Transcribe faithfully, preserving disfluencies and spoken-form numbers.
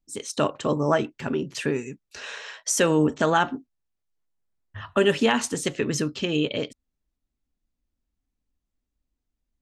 it stopped all the light coming through. So the lab, oh no, he asked us if it was okay. It's